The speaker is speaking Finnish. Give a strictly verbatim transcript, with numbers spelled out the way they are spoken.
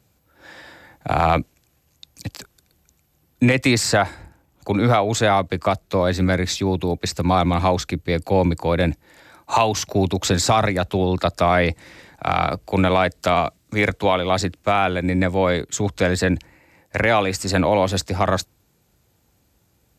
Ää, et netissä, kun yhä useampi katsoo esimerkiksi YouTubesta maailman hauskimpien koomikoiden hauskuutuksen sarjatulta tai ää, kun ne laittaa virtuaalilasit päälle, niin ne voi suhteellisen realistisen oloisesti harrastaa